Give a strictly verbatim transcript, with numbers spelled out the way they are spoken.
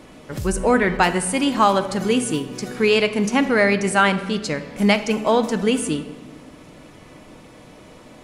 was ordered by the City Hall of Tbilisi to create a contemporary design feature connecting Old Tbilisi